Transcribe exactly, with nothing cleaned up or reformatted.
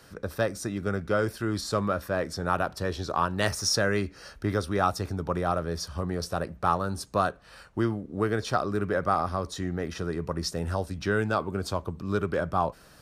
effects that you're going to go through. Some effects and adaptations are necessary because we are taking the body out of its homeostatic balance, but we, we're going to chat a little bit about how to make sure that your body's staying healthy during that. We're going to talk a little bit about